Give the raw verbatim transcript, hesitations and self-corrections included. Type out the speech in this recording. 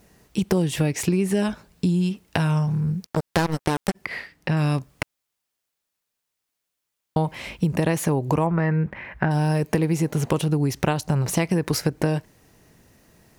И този човек слиза и ам, оттам нататък а, интерес е огромен, а, телевизията започва да го изпраща навсякъде по света.